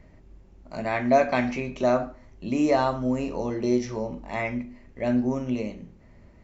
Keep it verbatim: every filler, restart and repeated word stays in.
Aranda Country Club, Lee Ah Mooi Old Age Home and Rangoon Lane.